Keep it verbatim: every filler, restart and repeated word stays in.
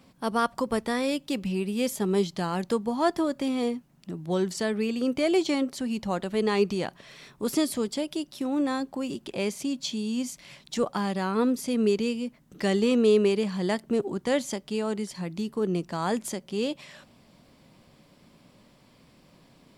अब आपको पता है कि भेड़िए समझदार तो बहुत होते हैं. Wolves are really intelligent, so he thought of an idea. उसने सोचा कि क्यों ना कोई एक ऐसी चीज़ जो आराम से मेरे गले में, मेरे हलक में उतर सके और इस हड्डी को निकाल सके,